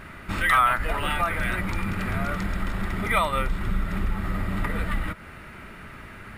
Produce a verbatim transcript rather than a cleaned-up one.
They got more lines like than that. Look at all those.